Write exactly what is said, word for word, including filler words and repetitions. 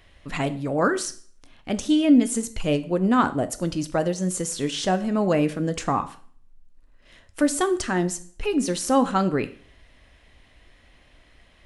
Had yours? And he and Missus Pig would not let Squinty's brothers and sisters shove him away from the trough. For sometimes pigs are so hungry